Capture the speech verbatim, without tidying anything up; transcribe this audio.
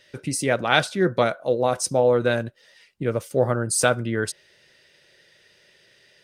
the P C had last year, but a lot smaller than, you know, the four hundred seventy or